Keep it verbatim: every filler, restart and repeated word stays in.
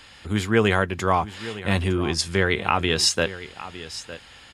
who's really hard to draw, really hard and who draw, is very and obvious that very obvious that